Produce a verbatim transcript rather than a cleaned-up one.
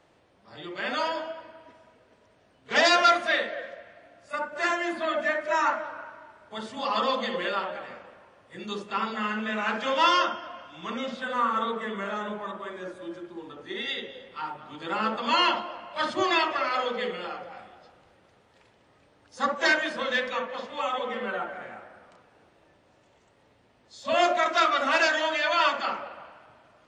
ભાઈઓ બહેનો, ગયા વર્ષે સત્યાવીસો જેટલા પશુ આરોગ્ય મેળા કર્યા. હિન્દુસ્તાનના અન્ય રાજ્યોમાં મનુષ્યના આરોગ્ય મેળાનું પણ કોઈને સૂચતું નથી. આ ગુજરાતમાં પશુના પણ આરોગ્ય મેળા થાય છે. સત્યાવીસો જેટલા પશુ આરોગ્ય મેળા કર્યા. સો કરતા વધારે રોગ એવા હતા